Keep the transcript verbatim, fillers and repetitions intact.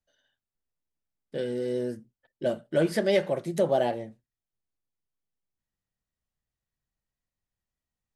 Eh, lo, lo hice medio cortito para que...